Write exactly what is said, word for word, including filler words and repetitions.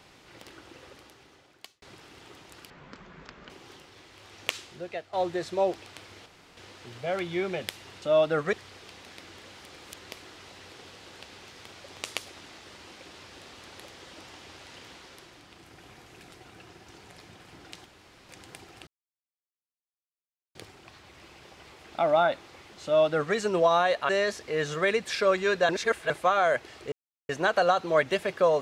Look at all this smoke. It's very humid. So the re Alright, so the reason why I do this is really to show you that the fire is not a lot more difficult